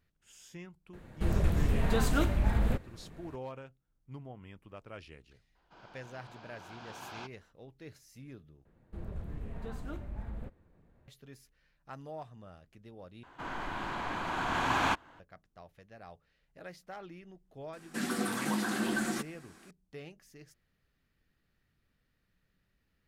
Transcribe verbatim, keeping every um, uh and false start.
cento e quilômetros por hora no momento da tragédia. Apesar de Brasília ser ou ter sido a norma que deu origem da capital federal, ela está ali no Código Financeiro, que tem que ser